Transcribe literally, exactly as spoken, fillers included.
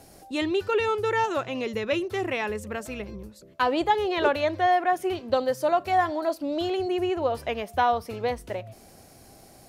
y el mico león dorado en el de veinte reales brasileños. Habitan en el oriente de Brasil, donde solo quedan unos mil individuos en estado silvestre.